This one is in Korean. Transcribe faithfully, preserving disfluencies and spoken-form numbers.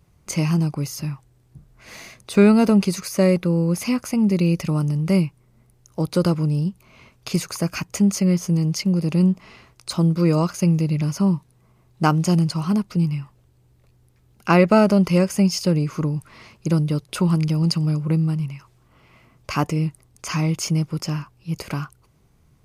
제한하고 있어요. 조용하던 기숙사에도 새 학생들이 들어왔는데 어쩌다 보니 기숙사 같은 층을 쓰는 친구들은 전부 여학생들이라서 남자는 저 하나뿐이네요. 알바하던 대학생 시절 이후로 이런 여초 환경은 정말 오랜만이네요. 다들 잘 지내보자 얘들아.